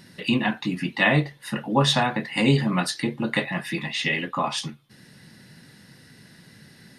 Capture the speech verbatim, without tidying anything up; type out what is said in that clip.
De ynaktiviteit feroarsaket hege maatskiplike en finansjele kosten.